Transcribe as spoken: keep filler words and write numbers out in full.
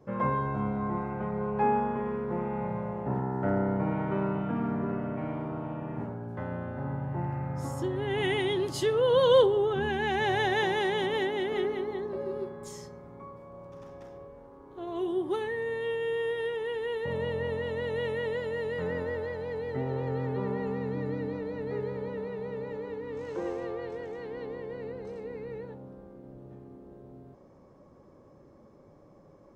Since you went away,